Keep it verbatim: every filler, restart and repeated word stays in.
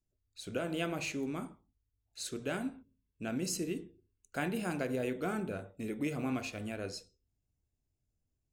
Sudan y'amashuuma, Sudan na Misiri kandi ihanga rya Uganda nirigwihamu amashanyarazi.